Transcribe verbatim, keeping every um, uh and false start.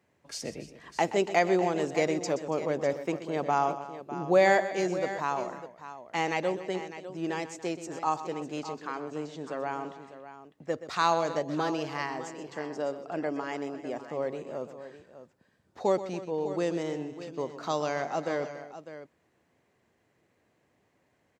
City. I think everyone is getting to a point where they're thinking about where is the power, and I don't think the United States is often engaged in conversations around the power that money has in terms of undermining the authority of poor people, women, people of color, other